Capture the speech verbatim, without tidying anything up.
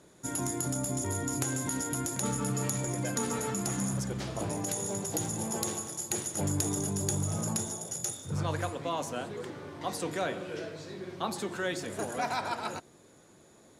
Okay, that's good. There's another couple of bars there. I'm still going. I'm still creating.